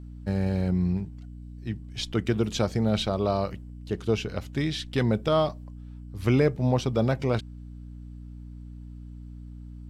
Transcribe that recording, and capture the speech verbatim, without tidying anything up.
ε, στο κέντρο της Αθήνας αλλά και εκτός αυτής, και μετά βλέπουμε ως αντανάκλαση